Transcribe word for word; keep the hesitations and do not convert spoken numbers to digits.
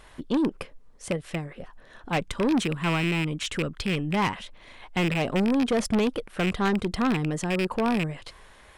"Ink," said Faria. "I told you how I managed to obtain that, and I only just make it from time to time as I require it.